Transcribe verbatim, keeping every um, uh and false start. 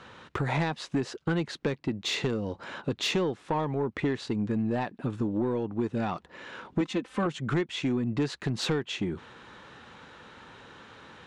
Perhaps this unexpected chill, a chill far more piercing than that of the world without, which at first grips you and disconcerts you,